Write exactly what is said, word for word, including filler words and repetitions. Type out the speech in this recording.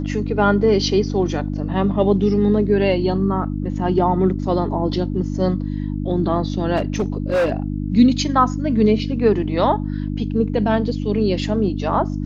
Çünkü ben de şeyi soracaktım. Hem hava durumuna göre yanına mesela yağmurluk falan alacak mısın? Ondan sonra çok e, gün içinde aslında güneşli görünüyor. Piknikte bence sorun yaşamayacağız.